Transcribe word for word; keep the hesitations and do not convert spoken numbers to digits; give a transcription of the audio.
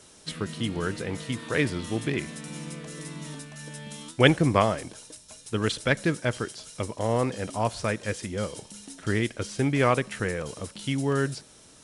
for keywords and key phrases will be. When combined, the respective efforts of on- and off-site S E O create a symbiotic trail of keywords,